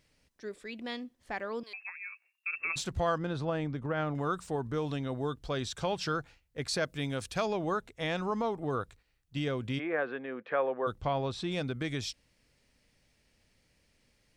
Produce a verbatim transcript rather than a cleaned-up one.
Drew Friedman, Federal News. The department is laying the groundwork for building a workplace culture accepting of telework and remote work. D O D has a new telework policy, and the biggest